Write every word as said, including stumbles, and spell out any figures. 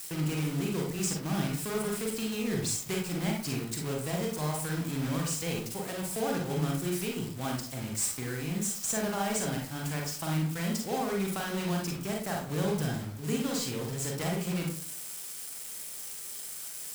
Been giving legal peace of mind for over fifty years. They connect you to a vetted law firm in your state for an affordable monthly fee. Want an experienced set of eyes on a contract's fine print? Or you finally want to get that will done? Legal Shield is a dedicated